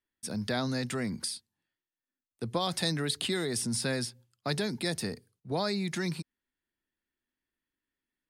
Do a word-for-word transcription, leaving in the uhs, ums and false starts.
and down their drinks. The bartender is curious and says, "I don't get it. Why are you drinking?"